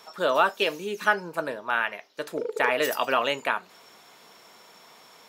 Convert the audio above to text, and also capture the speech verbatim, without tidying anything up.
เผื่อว่าเกมที่ท่านเสนอมาเนี่ยจะถูกใจแล้วเดี๋ยวเอาไปลองเล่นกัน